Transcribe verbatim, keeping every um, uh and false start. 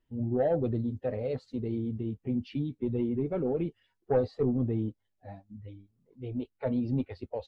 un luogo degli interessi, dei, dei principi, dei, dei valori, può essere uno dei, eh, dei, dei meccanismi che si possono